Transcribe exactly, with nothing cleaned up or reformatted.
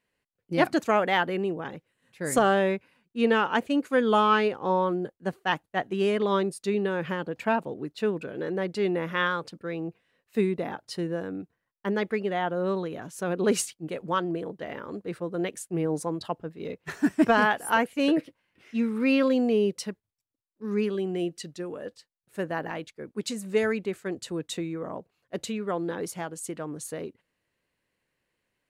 You yep. have to throw it out anyway. True. So, you know, I think rely on the fact that the airlines do know how to travel with children, and they do know how to bring food out to them, and they bring it out earlier. So at least you can get one meal down before the next meal's on top of you. But yes, I think true. you really need to, really need to do it for that age group, which is very different to a two-year-old. A two-year-old knows how to sit on the seat.